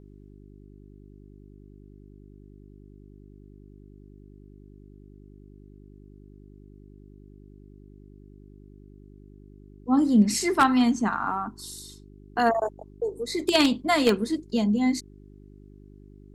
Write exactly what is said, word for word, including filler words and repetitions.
往影视方面想啊，呃，也不是电，那也不是演电视。